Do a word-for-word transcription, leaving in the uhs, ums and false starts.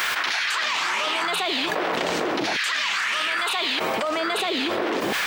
ごめんなさい。ごめんなさい。ごめんなさい。